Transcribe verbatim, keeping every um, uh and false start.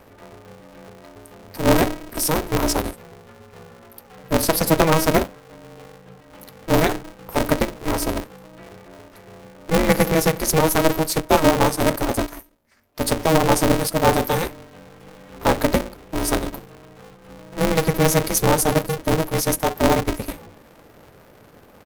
तो वो है प्रशांत महासागर। और सबसे छोटा महासागर वो है आर्कटिक महासागर। निम्नलिखित में से किस महासागर को छिपा हुआ महासागर कहा जाता है? तो छिपा हुआ महासागर किसको कहा जाता है? आर्कटिक महासागर को। निम्नलिखित में से किस महासागर की प्रमुख विशेषता पोलैरिटी है?